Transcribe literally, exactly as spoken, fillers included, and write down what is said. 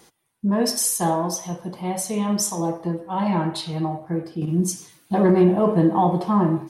Most cells have potassium selective ion channel proteins that remain open all the time.